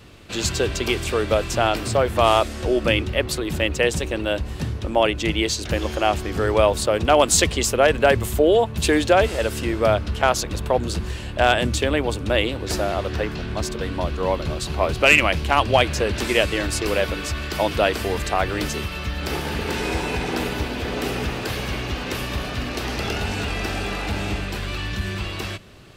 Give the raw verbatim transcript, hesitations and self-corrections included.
Just to, to get through, but um, so far all been absolutely fantastic, and the, the mighty G D S has been looking after me very well. So no one's sick yesterday. The day before, Tuesday, had a few uh, car sickness problems uh, internally. It wasn't me, it was uh, other people. Must have been my driving, I suppose. But anyway, can't wait to, to get out there and see what happens on day four of Targa N Z.